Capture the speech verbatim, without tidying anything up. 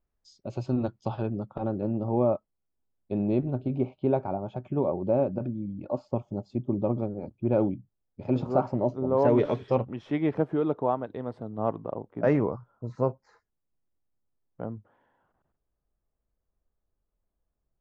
اساس انك تصاحب ابنك فعلا، لان هو ان ابنك يجي يحكي لك على مشاكله او ده ده بيأثر في نفسيته لدرجه كبيره قوي، بيخلي شخص بالظبط، احسن اللي اصلا، هو سوي مش اكتر. مش يجي يخاف يقول لك هو عمل ايه مثلا النهارده او كده. ايوه بالظبط. فاهم.